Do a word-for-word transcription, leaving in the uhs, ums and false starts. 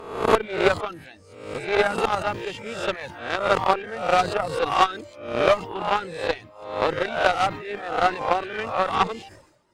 पर media conference वज़ीर आज़म आज़ाद कश्मीर समेत मेंबर पार्लियामेंट राजा अफजल खान, लॉर्ड कुर्बान हुसैन और बड़ी तादाद में मेंबरान पार्लियामेंट और अहम